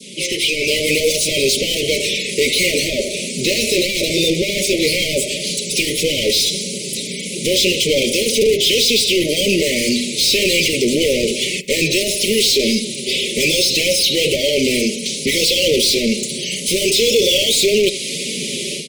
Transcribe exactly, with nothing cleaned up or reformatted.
scripture on there. We know that's not inspired, but it can't help. Death and Adam and the life that we have through Christ. Verse number twelve. Therefore, just as through one man sin entered the world, and death through sin, and thus death spread to all men, because all have sinned. For until the law, sin was